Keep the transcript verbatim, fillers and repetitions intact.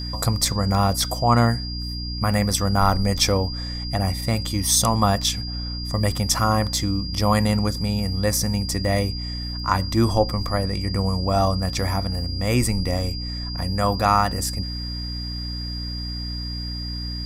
Welcome to Renaud's Corner. My name is Renaud Mitchell, and I thank you so much for making time to join in with me and listening today. I do hope and pray that you're doing well and that you're having an amazing day. I know God is